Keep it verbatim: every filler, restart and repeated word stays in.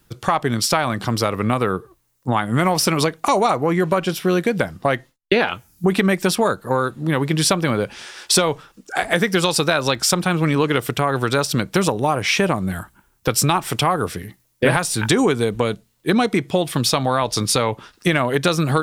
The propping and styling comes out of another line. And then all of a sudden it was like, oh, wow, well, your budget's really good then. Like, yeah, we can make this work, or, you know, we can do something with it. So I think there's also that. It's like sometimes when you look at a photographer's estimate, there's a lot of shit on there that's not photography. Yeah. It has to do with it, but it might be pulled from somewhere else. And so, you know, it doesn't hurt